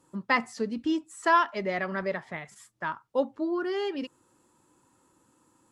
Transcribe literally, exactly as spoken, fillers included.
un pezzo di pizza ed era una vera festa. Oppure mi ri